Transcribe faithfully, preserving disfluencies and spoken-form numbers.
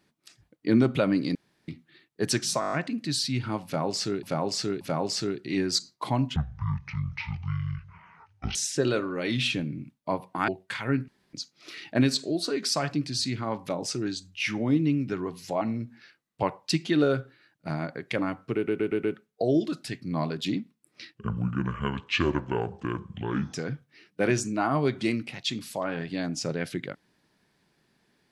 in the plumbing industry. It's exciting to see how Valser, Valser, Valser is contributing to the acceleration of our current. And it's also exciting to see how Valser is joining the Ravon particular, uh, can I put it, it, it, it, older technology. And we're going to have a chat about that later. That is now again catching fire here in South Africa.